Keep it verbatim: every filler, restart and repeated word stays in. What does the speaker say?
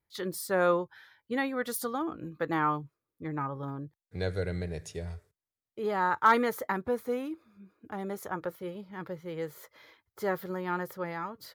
And so, you know, you were just alone, but now you're not alone. Never a minute, yeah. Yeah, I miss empathy. I miss empathy. Empathy is definitely on its way out.